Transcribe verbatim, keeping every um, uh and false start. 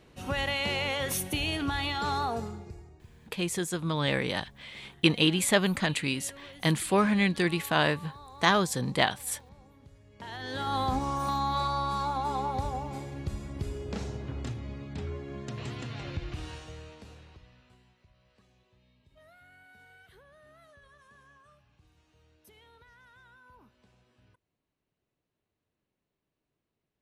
Cases of malaria in eighty-seven countries and four hundred thirty-five thousand deaths.